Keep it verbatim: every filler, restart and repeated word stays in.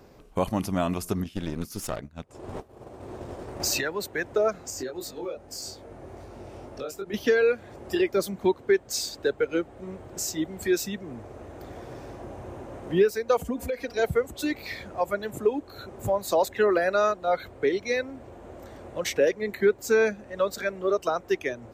Hören wir uns einmal an, was der Michelenus zu sagen hat. Servus Peter, servus Robert. Da ist der Michael, direkt aus dem Cockpit der berühmten sieben vier sieben. Wir sind auf Flugfläche dreihundertfünfzig auf einem Flug von South Carolina nach Belgien und steigen in Kürze in unseren Nordatlantik ein.